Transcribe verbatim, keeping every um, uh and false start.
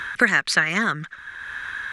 Perhaps I am.